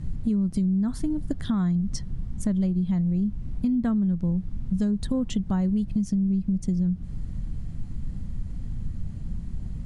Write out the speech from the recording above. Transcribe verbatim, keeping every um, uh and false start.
"You will do nothing of the kind," said Lady Henry, indomitable, though tortured by weakness and rheumatism.